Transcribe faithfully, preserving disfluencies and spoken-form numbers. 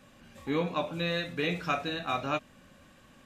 एवं अपने बैंक खाते आधार